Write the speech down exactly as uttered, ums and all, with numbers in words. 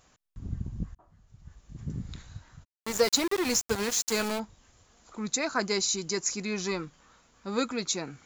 Ты зачем перелистываешь тему? Включай ходячий детский режим. Выключен.